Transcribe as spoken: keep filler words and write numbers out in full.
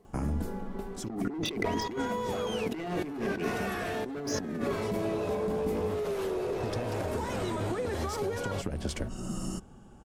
Słuchajcie canción diariamente. Listen. Register.